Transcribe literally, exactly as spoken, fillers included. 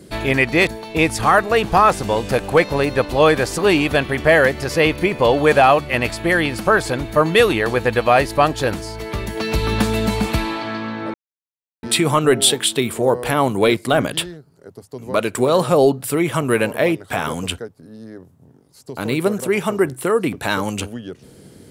In addition, it's hardly possible to quickly deploy the sleeve and prepare it to save people without an experienced person familiar with the device functions. two hundred sixty-four pound weight limit, but it will hold three hundred eight pounds and even three hundred thirty pounds